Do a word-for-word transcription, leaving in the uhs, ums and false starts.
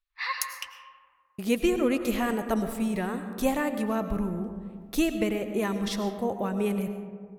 Gĩthiũrũrĩ kĩhana ta mũbira kĩa rangi wa buruu kĩ mbere ya mũcongo wa mĩena.